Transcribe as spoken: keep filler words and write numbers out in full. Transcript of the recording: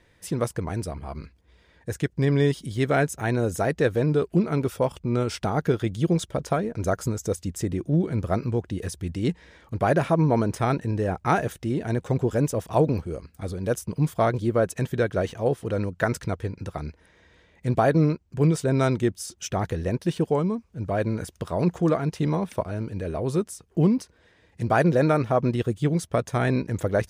ein bisschen was gemeinsam haben. Es gibt nämlich jeweils eine seit der Wende unangefochtene starke Regierungspartei. In Sachsen ist das die C D U, in Brandenburg die S P D. Und beide haben momentan in der AfD eine Konkurrenz auf Augenhöhe. Also in letzten Umfragen jeweils entweder gleich auf oder nur ganz knapp hinten dran. In beiden Bundesländern gibt es starke ländliche Räume. In beiden ist Braunkohle ein Thema, vor allem in der Lausitz. Und in beiden Ländern haben die Regierungsparteien im Vergleich